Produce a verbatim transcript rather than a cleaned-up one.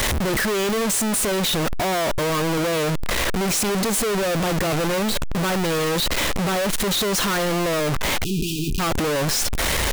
They created a sensation all along the way, received as they were by governors, by mayors, by officials high and low, and by the populace.